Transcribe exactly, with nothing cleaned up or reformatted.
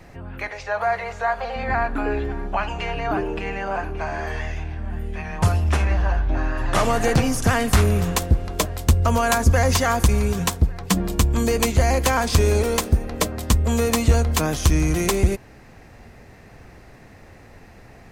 Get this job, it's a miracle. One gilly, one gilly, one one gilly, I'ma get this kind feeling. I'm on a special feeling. Baby, just cash it. Baby, just cash it.